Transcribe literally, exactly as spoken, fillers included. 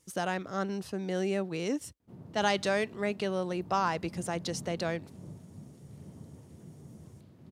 that I'm unfamiliar with that I don't regularly buy because I just, they don't